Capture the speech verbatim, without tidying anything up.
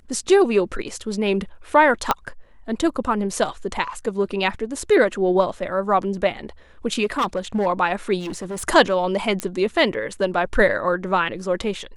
This jovial priest was named Friar Tuck, and took upon himself the task of looking after the spiritual welfare of Robin's band, which he accomplished more by a free use of his cudgel on the heads of the offenders than by prayer or divine exhortation.